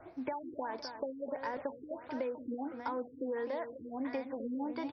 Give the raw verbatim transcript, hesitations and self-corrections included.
Doug Watts played as a first baseman outfielder, wanted, wanted